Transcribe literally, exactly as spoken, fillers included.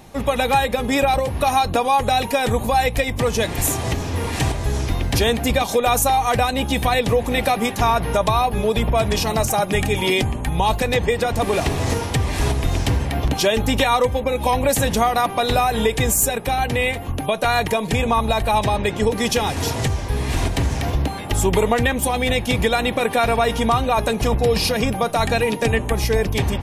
पर लगाए गंभीर आरोप, कहा दबाव डालकर रुकवाए कई प्रोजेक्ट्स। जयंती का खुलासा, अडानी की फाइल रोकने का भी था दबाव, मोदी पर निशाना साधने के लिए माकन ने भेजा था बुला। जयंती के आरोपों पर कांग्रेस ने झाड़ा पल्ला, लेकिन सरकार ने बताया गंभीर मामला, कहा मामले की होगी जांच। सुब्रमण्यम स्वामी ने की गिलानी पर कार्रवाई की मांग, आतंकियों को शहीद बताकर इंटरनेट पर शेयर की थी